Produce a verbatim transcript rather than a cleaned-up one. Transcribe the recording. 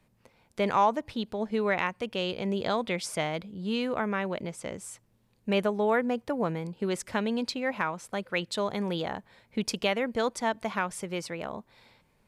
Then all the people who were at the gate and the elders said, "You are my witnesses. May the Lord make the woman who is coming into your house like Rachel and Leah, who together built up the house of Israel.